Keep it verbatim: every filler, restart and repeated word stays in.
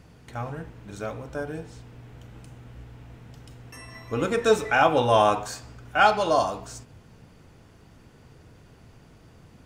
Counter? Is that what that is? But look at those Avalogs. Avalogs.